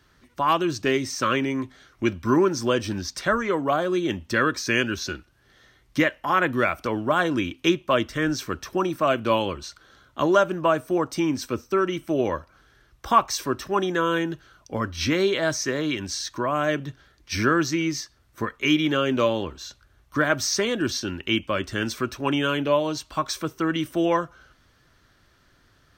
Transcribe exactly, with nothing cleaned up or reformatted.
Father's Day signing with Bruins legends Terry O'Reilly and Derek Sanderson. Get autographed O'Reilly eight by tens for twenty-five dollars, eleven by fourteens for thirty-four dollars, pucks for twenty-nine dollars, or J S A inscribed jerseys for eighty-nine dollars. Grab Sanderson eight by tens for twenty-nine dollars, pucks for thirty-four dollars.